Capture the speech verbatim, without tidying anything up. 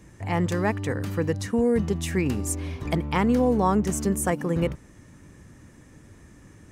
and director for the Tour de Trees, an annual long-distance cycling adventure.